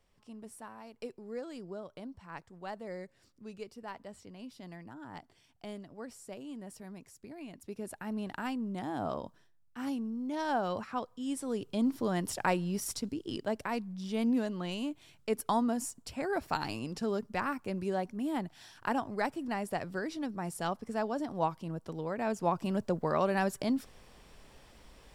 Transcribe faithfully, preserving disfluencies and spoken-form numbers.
beside, it really will impact whether we get to that destination or not. And we're saying this from experience because, I mean, I know, I know how easily influenced I used to be. Like, I genuinely, it's almost terrifying to look back and be like, man, I don't recognize that version of myself because I wasn't walking with the Lord. I was walking with the world, and I was in